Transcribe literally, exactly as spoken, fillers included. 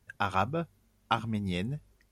Arabe, arménienne.